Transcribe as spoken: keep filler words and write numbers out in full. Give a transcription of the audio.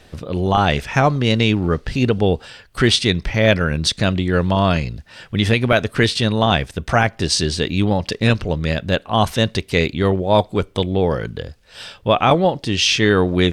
life, how many repeatable Christian patterns come to your mind when you think about the Christian life, the practices that you want to implement that authenticate your walk with the Lord? Well, I want to share with